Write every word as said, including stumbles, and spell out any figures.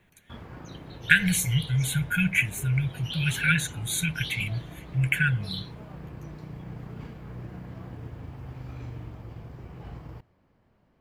Anderson also coaches the local boys' high school soccer team in Canmore.